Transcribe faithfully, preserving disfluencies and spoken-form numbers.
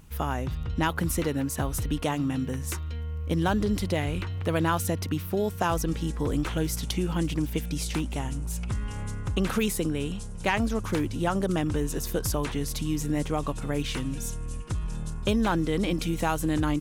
five now consider themselves to be gang members. In London today, there are now said to be four thousand people in close to two hundred fifty street gangs. Increasingly, gangs recruit younger members as foot soldiers to use in their drug operations. In London in two thousand nineteen,